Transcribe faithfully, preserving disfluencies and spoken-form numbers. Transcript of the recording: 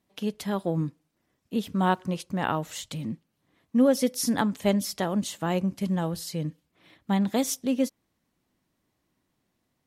geht herum. Ich mag nicht mehr aufstehen. Nur sitzen am Fenster und schweigend hinaussehen. Mein restliches